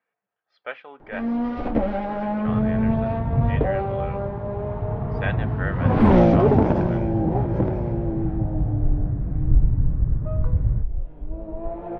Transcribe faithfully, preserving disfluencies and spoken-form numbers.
Special guest Sean Anderson, Adrian Blue, Sandhya Perman, Sean Pittman.